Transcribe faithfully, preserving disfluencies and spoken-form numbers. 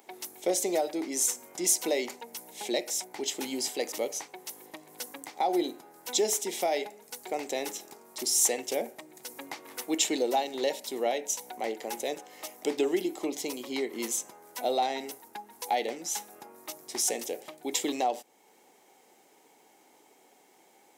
First thing I'll do is display flex, which will use Flexbox. I will justify content to center, which will align left to right my content. But the really cool thing here is align items to center, which will now